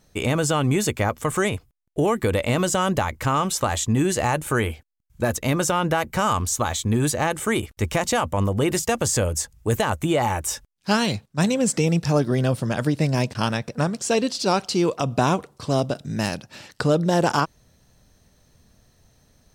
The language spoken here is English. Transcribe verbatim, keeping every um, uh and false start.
the Amazon Music app for free. Or go to amazon.com slash news ad free. That's amazon.com slash news ad free to catch up on the latest episodes without the ads. Hi, my name is Danny Pellegrino from Everything Iconic, and I'm excited to talk to you about Club Med. Club Med...